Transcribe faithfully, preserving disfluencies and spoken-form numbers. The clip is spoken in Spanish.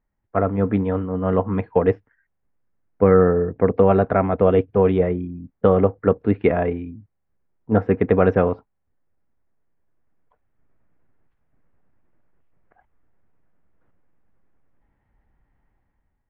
para mi opinión, uno de los mejores por, por toda la trama, toda la historia y todos los plot twists que hay. No sé qué te parece a vos.